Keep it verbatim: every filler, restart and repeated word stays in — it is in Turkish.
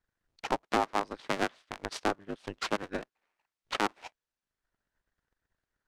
çok daha fazla şeyler istiyor. Mesela biliyorsun Çin'de çok